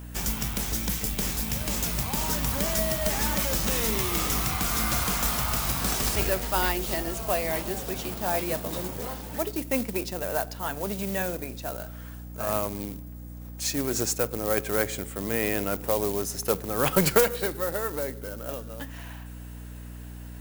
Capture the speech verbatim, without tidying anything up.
He's a fine tennis player. I just wish he'd tidy up a little bit. What did you think of each other at that time? What did you know of each other? Um, she was a step in the right direction for me, and I probably was a step in the wrong direction for her back then. I don't know.